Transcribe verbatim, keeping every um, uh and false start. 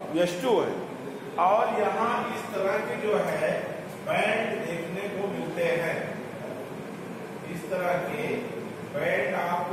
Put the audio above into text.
H two है। और यहाँ इस तरह के जो है बैंड देखने को मिलते हैं, इस तरह के बैंड आपको